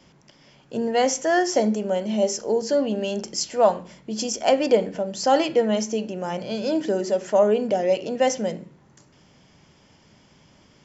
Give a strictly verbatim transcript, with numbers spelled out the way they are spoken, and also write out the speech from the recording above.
investor sentiment has also remained strong which is evident from solid domestic demand and inflows of foreign direct investment